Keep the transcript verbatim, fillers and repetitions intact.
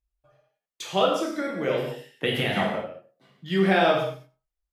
tons of goodwill. They can't help it. You have